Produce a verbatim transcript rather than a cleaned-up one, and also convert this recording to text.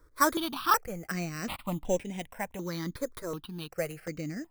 How did it happen? I asked, when Polton had crept away on tiptoe to make ready for dinner.